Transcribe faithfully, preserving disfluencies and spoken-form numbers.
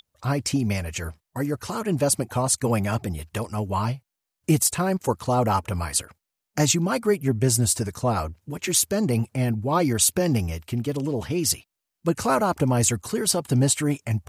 I T manager, are your cloud investment costs going up and you don't know why? It's time for Cloud Optimizer. As you migrate your business to the cloud, what you're spending and why you're spending it can get a little hazy. But Cloud Optimizer clears up the mystery and